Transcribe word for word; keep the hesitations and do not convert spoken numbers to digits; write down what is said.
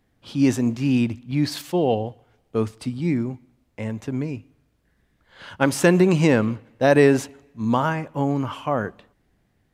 He is indeed useful both to you and to me. I'm sending him, that is, my own heart,